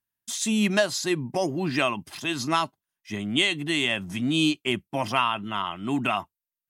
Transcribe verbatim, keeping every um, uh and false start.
Musíme si bohužel přiznat, že někdy je v ní i pořádná nuda.